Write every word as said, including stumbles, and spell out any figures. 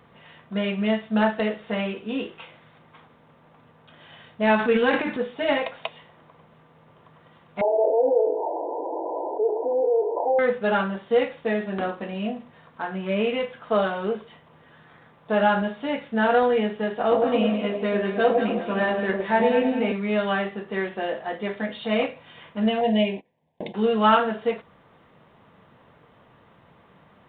May Miss Muffet say eek. Now if we look at the six, and the eight, but on the six there's an opening, on the eight it's closed, but on the six not only is this opening, is there this opening, so as they're cutting they realize that there's a, a different shape, and then when they glue on the six